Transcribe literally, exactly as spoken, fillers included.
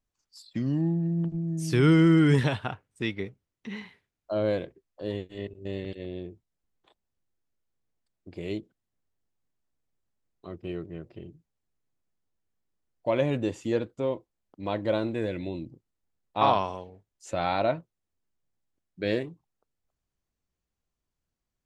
Sí. Sí. Sí que. A ver, eh, ok, ok, ok, ok. ¿Cuál es el desierto más grande del mundo? A, Oh. Sahara, B,